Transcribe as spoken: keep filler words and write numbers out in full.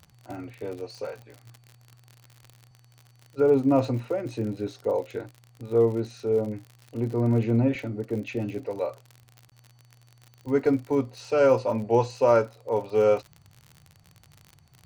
and here's the side view. There is nothing fancy in this sculpture, though with um, little imagination we can change it a lot. We can put sails on both sides of the